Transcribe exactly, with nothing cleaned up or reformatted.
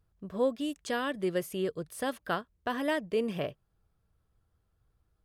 भोगी चार दिवसीय उत्सव का पहला दिन है।